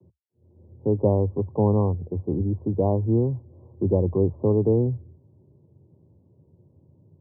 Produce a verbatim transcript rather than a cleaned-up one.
Hey guys, what's going on? It's the E D C guy here. We got a great show today.